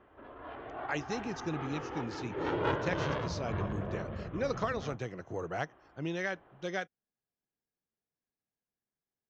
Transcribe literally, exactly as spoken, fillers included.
I think it's going to be interesting to see if the Texans decide to move down. You know, the Cardinals aren't taking a quarterback. I mean, they got they got